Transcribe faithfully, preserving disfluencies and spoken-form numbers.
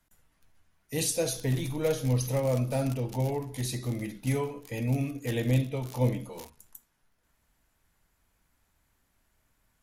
Estas películas mostraban tanto gore que se convirtió en un elemento cómico.